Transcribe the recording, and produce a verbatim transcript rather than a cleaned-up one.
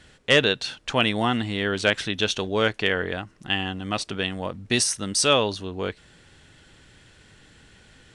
edit twenty-one here is actually just a work area, and it must have been what B I S themselves were working.